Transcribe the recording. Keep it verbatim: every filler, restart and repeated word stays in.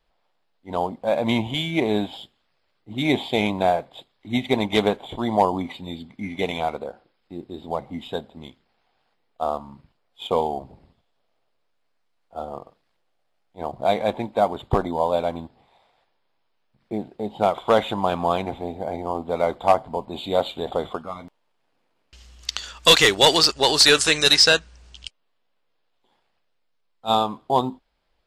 You know, I mean, he is he is saying that he's going to give it three more weeks and he's he's getting out of there, is what he said to me. Um, so, uh, you know, I, I think that was pretty well said. I mean, it, it's not fresh in my mind if I, you know, that I talked about this yesterday. If I forgot. Okay, what was what was the other thing that he said? Um, well,